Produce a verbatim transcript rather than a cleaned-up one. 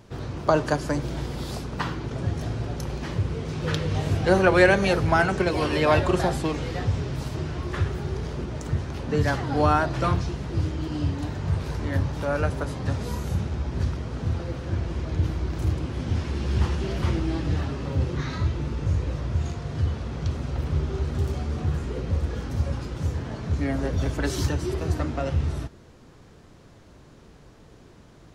Para el café. Yo se lo voy a dar a mi hermano que le, le lleva al Cruz Azul. De Irapuato. Miren, todas las tacitas. Miren, de, de fresitas, estas están padres.